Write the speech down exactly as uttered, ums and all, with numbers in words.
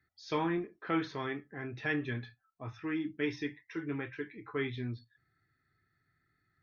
Sine, cosine, and tangent are three basic trigonometric equations.